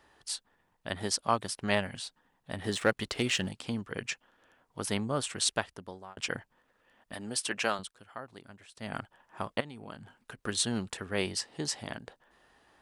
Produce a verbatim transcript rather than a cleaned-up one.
and his august manners, and his reputation at Cambridge, was a most respectable lodger, and Mister Jones could hardly understand how anyone could presume to raise his hand.